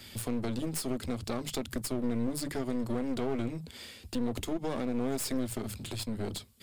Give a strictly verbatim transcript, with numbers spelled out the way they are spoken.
von Berlin zurück nach Darmstadt gezogenen Musikerin Gwen Dolan, die im Oktober eine neue Single veröffentlichen wird.